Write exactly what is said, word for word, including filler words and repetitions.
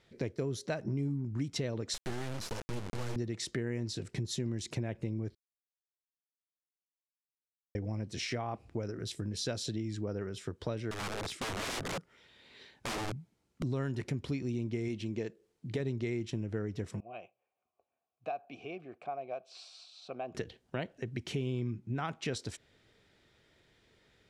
like those, that new retail experience, that blended experience of consumers connecting with, they wanted to shop, whether it was for necessities, whether it was for pleasure, whether it was for whatever, um, learn to completely engage and get, get engaged in a very different way. That behavior kind of got cemented, right? It became not just a